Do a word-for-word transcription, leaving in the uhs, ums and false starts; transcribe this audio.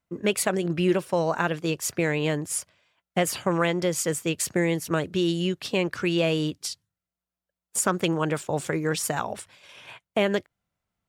make something beautiful out of the experience, as horrendous as the experience might be, you can create something wonderful for yourself. And the